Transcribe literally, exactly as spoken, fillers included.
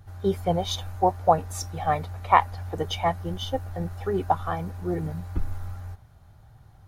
He finished four points behind Paquette for the championship and three behind Reutemann.